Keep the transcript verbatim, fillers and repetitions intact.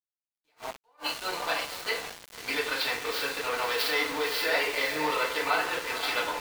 milletrecento sette nove nove sei due sei è il numero da chiamare per dirci la